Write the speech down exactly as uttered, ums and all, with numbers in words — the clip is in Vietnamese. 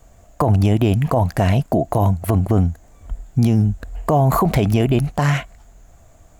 con nhớ đến con cái của con vân vân, nhưng con không thể nhớ đến ta.